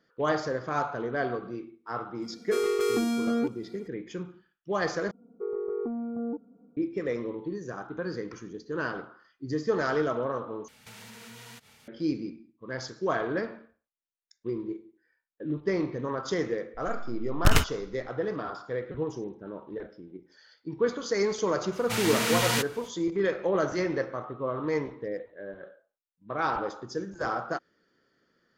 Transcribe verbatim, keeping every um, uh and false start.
può essere fatta a livello di hard disk, con la full disk encryption, può essere che vengono utilizzati per esempio sui gestionali. I gestionali lavorano con archivi con S Q L, quindi l'utente non accede all'archivio ma accede a delle maschere che consultano gli archivi. In questo senso la cifratura può essere possibile o l'azienda è particolarmente eh, brava e specializzata